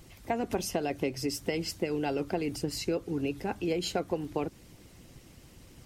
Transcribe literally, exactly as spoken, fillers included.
Cada parcel·la que existeix té una localització única i això comporta